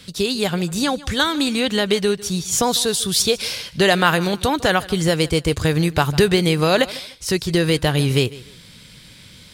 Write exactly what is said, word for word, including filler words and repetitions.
hier midi en plein milieu de la baie d'Authie, sans se soucier de la marée montante alors qu'ils avaient été prévenus par deux bénévoles, ce qui devait arriver